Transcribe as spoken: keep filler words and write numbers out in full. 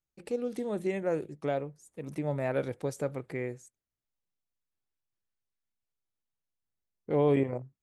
Es que el último tiene la, claro, el último me da la respuesta porque es obvio.